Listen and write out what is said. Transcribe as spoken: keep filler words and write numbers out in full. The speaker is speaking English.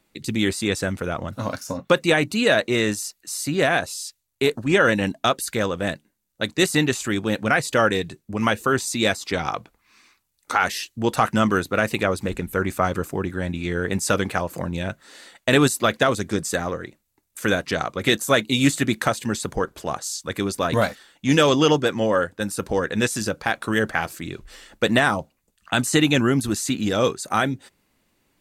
to be your C S M for that one. Oh, excellent. But the idea is C S, it, we are in an upscale event. Like this industry, when, when I started, when my first C S job, gosh, we'll talk numbers, but I think I was making thirty-five or forty grand a year in Southern California. And it was like, that was a good salary for that job. Like it's like, it used to be customer support plus. Like it was like, right. you know, a little bit more than support. And this is a pa- career path for you. But now I'm sitting in rooms with C E Os. I'm